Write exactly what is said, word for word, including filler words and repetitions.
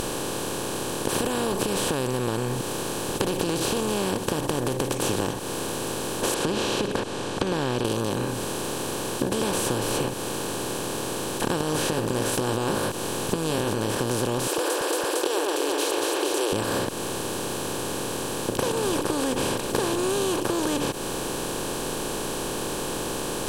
Фрау Шойнеман. Приключения кота-детектива. Сыщик на арене. Для Софи. О волшебных словах, нервных взрослых и отличных детях. Каникулы! Каникулы!